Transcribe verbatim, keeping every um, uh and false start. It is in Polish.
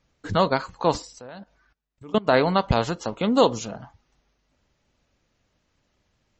W tych nogach w kostce wyglądają na plaży całkiem dobrze.